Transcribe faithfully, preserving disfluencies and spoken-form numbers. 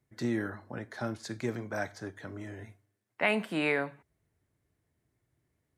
dear when it comes to giving back to the community. Thank you.